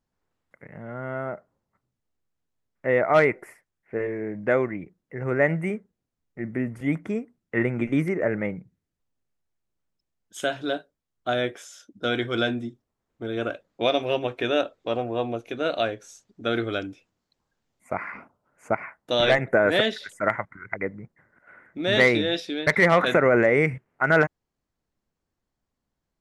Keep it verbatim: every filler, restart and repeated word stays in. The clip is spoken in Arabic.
آه، آه، اياكس في الدوري الهولندي، البلجيكي، الانجليزي، الالماني. سهلة. اياكس دوري هولندي. من غير وانا مغمض كده وانا مغمض كده اياكس دوري هولندي. صح. صح، لا طيب انت شاطر ماشي. الصراحة في الحاجات دي. ماشي باين. ماشي شكلي ماشي هخسر اد- ولا ايه؟ انا اللي